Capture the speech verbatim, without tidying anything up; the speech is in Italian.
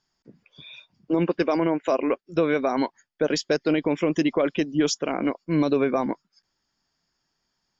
Non potevamo non farlo, dovevamo, per rispetto nei confronti di qualche dio strano, ma dovevamo.